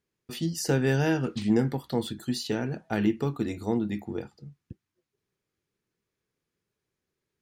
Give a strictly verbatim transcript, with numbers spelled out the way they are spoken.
Ces photographies s'avérèrent d'une importance cruciale à l'époque des grandes découvertes.